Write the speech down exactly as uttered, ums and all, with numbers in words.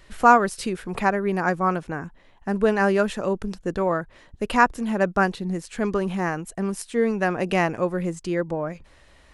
Flowers, too, from Katerina Ivanovna, and when Alyosha opened the door, the captain had a bunch in his trembling hands and was strewing them again over his dear boy.